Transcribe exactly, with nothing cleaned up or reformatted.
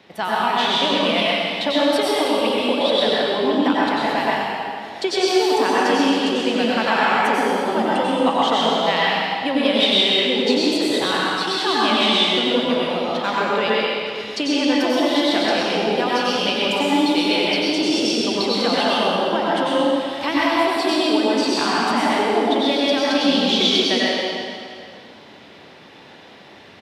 早二十六年，成为最后一名获释的国民党战犯。这些复杂的经历注定了他的儿子困中饱受苦难，幼年时母亲自杀，青少年时跟过流氓插过队。今天的纵深视角节目邀请美国三一学院经济系龙修教授冠中，谈谈父亲文强在国共之间将近十世的